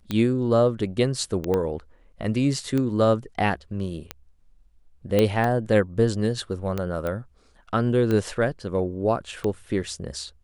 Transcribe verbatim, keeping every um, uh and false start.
You loved against the world, and these two loved at me. They had their business with one another, under the threat of a watchful fierceness.